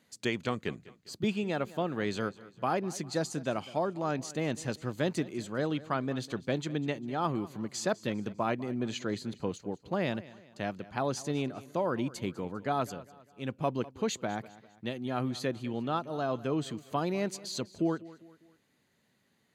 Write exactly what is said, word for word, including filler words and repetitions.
Dave Duncan. Speaking at a fundraiser, Biden suggested that a hardline stance has prevented Israeli Prime Minister Benjamin Netanyahu from accepting the Biden administration's post-war plan to have the Palestinian Authority take over Gaza. In a public pushback, Netanyahu said he will not allow those who finance, support,